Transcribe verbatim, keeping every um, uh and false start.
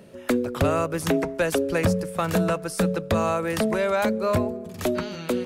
The club isn't the best place to find the lovers, so the bar is where I go.